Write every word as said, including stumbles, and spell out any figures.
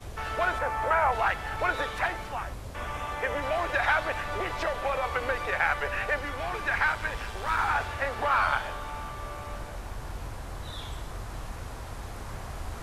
What does it smell like? What does it taste like? If you want it to happen, get your butt up and make it happen. If you want it to happen, rise and grind.